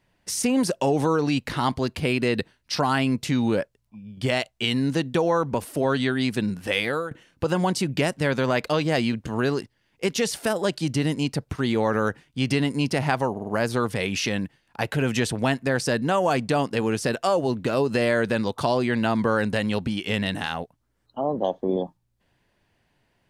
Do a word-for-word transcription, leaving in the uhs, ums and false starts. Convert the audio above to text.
seems overly complicated trying to get in the door before you're even there. But then once you get there, they're like, oh, yeah, you really... It just felt like you didn't need to pre-order. You didn't need to have a reservation. I could have just went there, said, no, I don't. They would have said, oh, we'll go there. Then they'll call your number and then you'll be in and out. I love that for you.